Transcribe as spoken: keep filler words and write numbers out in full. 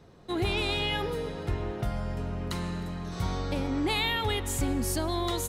him, and now it seems so